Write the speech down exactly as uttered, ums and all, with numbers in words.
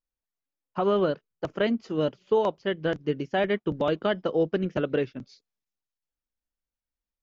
However, the French were so upset that they decided to boycott the opening celebrations.